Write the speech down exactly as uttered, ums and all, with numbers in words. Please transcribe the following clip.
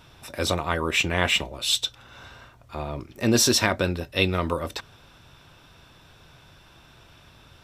as an Irish nationalist. Um, and this has happened a number of times.